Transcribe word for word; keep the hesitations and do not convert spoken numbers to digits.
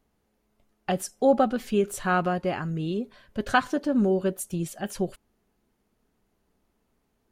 Als Oberbefehlshaber der Armee betrachtete Moritz dies als hochverrat.